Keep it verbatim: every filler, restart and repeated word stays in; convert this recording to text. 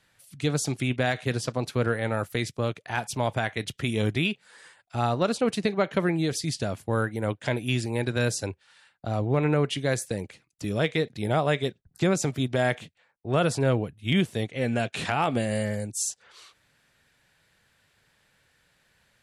give us some feedback. Hit us up on Twitter and our Facebook at Small Package P O D. Uh, let us know what you think about covering U F C stuff. We're, you know, kind of easing into this, and uh, we want to know what you guys think. Do you like it? Do you not like it? Give us some feedback. Let us know what you think in the comments.